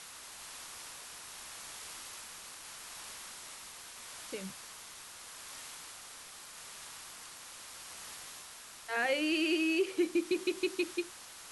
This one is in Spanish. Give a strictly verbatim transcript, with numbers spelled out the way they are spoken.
Sí. Ay.